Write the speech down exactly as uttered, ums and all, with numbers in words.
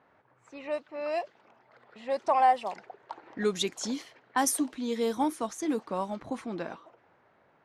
Si je peux, je tends la jambe. L'objectif, assouplir et renforcer le corps en profondeur.